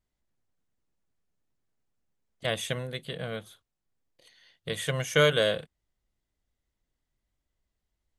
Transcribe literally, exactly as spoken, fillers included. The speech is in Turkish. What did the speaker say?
Yani şimdiki evet. Ya şimdi şöyle